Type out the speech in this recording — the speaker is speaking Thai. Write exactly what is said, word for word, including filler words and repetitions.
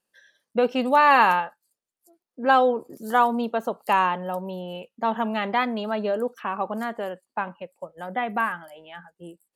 เบลคิดว่าเราเรามีประสบการณ์เรามีเราทำงานด้านนี้มาเยอะลูกค้าเขาก็น่าจะฟังเหตุผลเราได้บ้างอะไรอย่างเงี้ยค่ะพี่